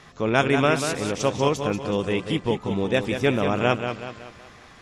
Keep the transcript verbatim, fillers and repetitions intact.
Con lágrimas en los ojos, tanto de equipo como de afición navarra,